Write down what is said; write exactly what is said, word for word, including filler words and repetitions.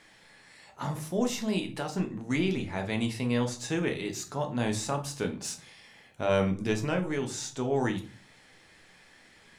Unfortunately, it doesn't really have anything else to it. It's got no substance. Um, there's no real story.